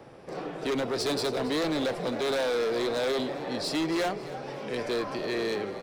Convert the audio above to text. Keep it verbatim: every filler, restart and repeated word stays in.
Tiene presencia también en la frontera de Israel y Siria. Este, eh,